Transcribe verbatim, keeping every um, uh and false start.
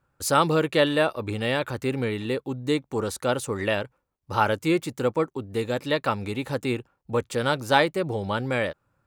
वर्सांभर केल्ल्या अभिनया खातीर मेळिल्ले उद्देग पुरस्कार सोडल्यार भारतीय चित्रपट उद्देगांतल्या कामगिरी खातीर बच्चनाक जायते भोवमान मेळ्ळ्यात.